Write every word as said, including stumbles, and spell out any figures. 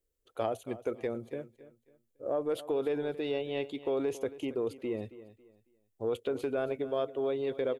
खास मित्र थे उनसे। अब बस कॉलेज में तो यही है कि कॉलेज तक की दोस्ती है, हॉस्टल से जाने के बाद तो वही है, फिर